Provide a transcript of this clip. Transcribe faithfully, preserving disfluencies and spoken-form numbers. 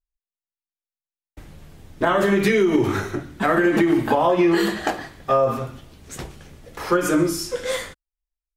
Now we're going to do, now we're going to do volume of prisms.